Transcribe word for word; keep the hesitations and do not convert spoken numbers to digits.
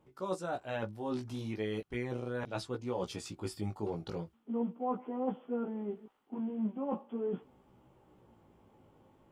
Che cosa eh, vuol dire per la sua diocesi questo incontro? Non può che essere un indotto